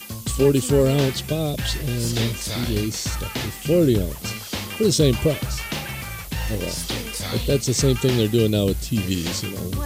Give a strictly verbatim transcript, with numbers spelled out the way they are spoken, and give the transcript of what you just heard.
forty-four ounce pops, and uh, C J's stuck with forty ounce for the same price. Oh well, but that's the same thing they're doing now with T Vs, you know.